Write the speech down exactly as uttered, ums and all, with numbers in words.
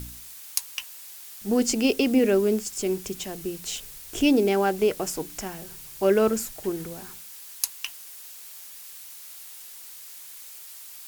Buchgi ibiro winj chieng' tich abich. Kiny ne wadhi osuptal. Olor skundwa.